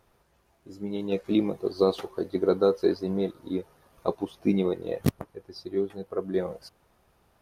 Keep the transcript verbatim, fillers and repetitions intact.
Изменение климата, засуха, деградация земель и опустынивание — это серьезные проблемы.